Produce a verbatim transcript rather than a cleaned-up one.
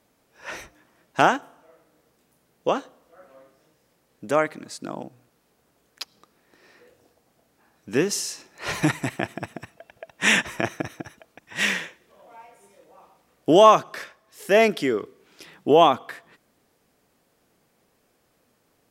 Huh? What? Darkness, no. This? Walk. Thank you. Walk.